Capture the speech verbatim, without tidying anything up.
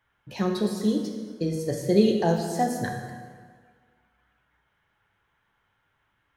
Council seat is the city of Cessnock.